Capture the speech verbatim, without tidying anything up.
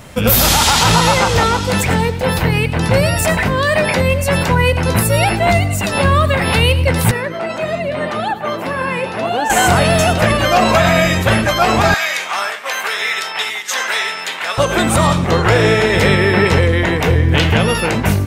Not the type of fate. Things are good and things are quaint, but see things you know there ain't could certainly give you an awful fright. What a sight! Take them away, take them away. I'm afraid it needs your aid. Elephants on parade. Pink elephants.